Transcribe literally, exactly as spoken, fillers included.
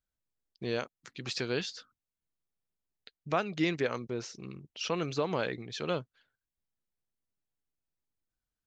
Ja, gebe ich dir recht. Wann gehen wir am besten? Schon im Sommer eigentlich, oder?